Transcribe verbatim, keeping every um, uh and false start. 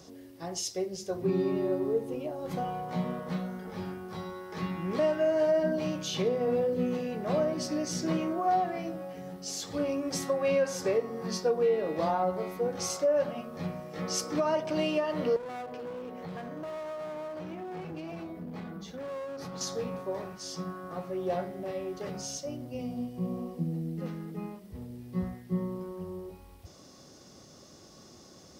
and spins the wheel with the other. Merrily, cheerily, noiselessly whirring, swings the wheel, spins the wheel while the foot's stirring, sprightly and lively and merrily ringing, trills the sweet voice of a young maiden singing.